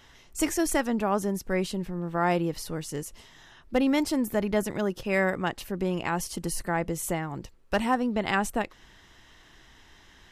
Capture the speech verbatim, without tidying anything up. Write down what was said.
six oh seven draws inspiration from a variety of sources, but he mentions that he doesn't really care much for being asked to describe his sound. But having been asked that